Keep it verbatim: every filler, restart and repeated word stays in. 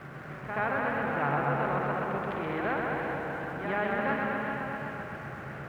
caramelizada da nossa fruteira e ainda